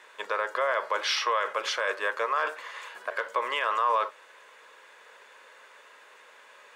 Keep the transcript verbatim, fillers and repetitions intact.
недорогая, большая, большая диагональ. Как по мне, аналог